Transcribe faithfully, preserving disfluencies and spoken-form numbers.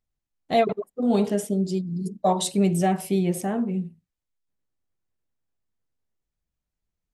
É, eu gosto muito, assim, de, de esporte que me desafia, sabe?